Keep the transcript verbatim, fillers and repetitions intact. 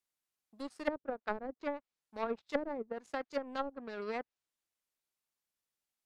दुसऱ्या प्रकाराचे मॉइश्चरायझर्साचे नग मेळूं येतात.